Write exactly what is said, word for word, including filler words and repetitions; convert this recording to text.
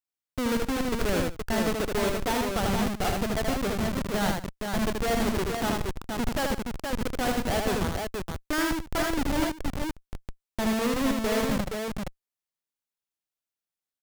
kind of the word satisfying but when everything has been done, and the bread will become because the size of everyone. And moving there and there.